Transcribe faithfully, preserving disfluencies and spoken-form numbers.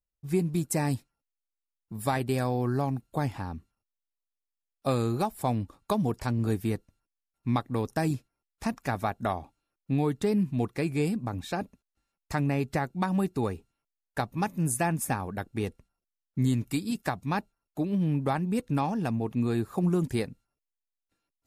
viên bi chai, vài đeo lon quai hàm. Ở góc phòng có một thằng người Việt, mặc đồ Tây, thắt cà vạt đỏ, ngồi trên một cái ghế bằng sắt. Thằng này trạc ba mươi tuổi, cặp mắt gian xảo đặc biệt. Nhìn kỹ cặp mắt cũng đoán biết nó là một người không lương thiện.